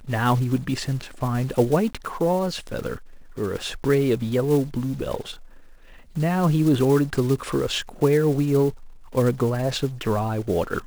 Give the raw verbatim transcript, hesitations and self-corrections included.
Now he would be sent to find a white crow's feather or a spray of yellow bluebells. Now he was ordered to look for a square wheel or a glass of dry water.